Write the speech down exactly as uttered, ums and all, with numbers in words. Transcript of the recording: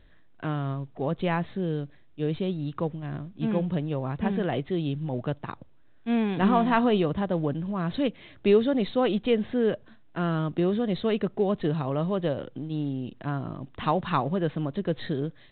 呃国家是有一些移工啊，移工朋友啊，嗯、他是来自于某个岛，嗯，然后他会有他的文化，所以比如说你说一件事，呃，比如说你说一个锅子好了，或者你呃逃跑或者什么这个词，